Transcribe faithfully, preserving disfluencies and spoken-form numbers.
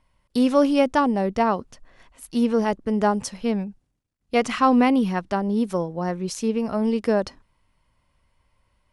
Evil he had done, no doubt, as evil had been done to him. Yet how many have done evil while receiving only good?